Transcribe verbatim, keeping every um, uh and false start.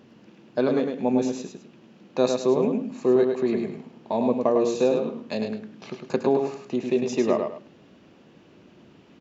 Elemethomustastone Furoate Cream, Omeprazole and Ketotifen Syrup.